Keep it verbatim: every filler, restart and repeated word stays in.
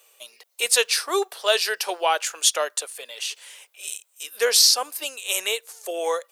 It's a true pleasure to watch from start to finish. There's something in it for